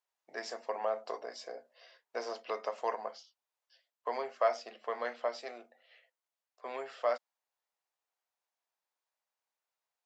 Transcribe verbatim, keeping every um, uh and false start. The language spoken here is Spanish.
de ese formato, de, ese, de esas plataformas. Fue muy fácil, fue muy fácil, fue muy fácil.